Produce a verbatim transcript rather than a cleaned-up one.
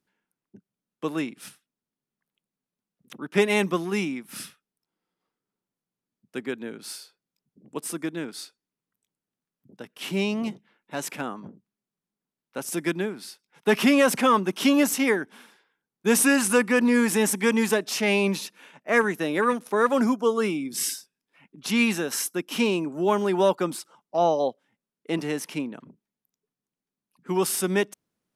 believe. Repent and believe the good news. What's the good news? The King has come. That's the good news. The King has come. The King is here. This is the good news, and it's the good news that changed everything. Everyone, for everyone who believes, Jesus, the King, warmly welcomes all into his kingdom, who will submit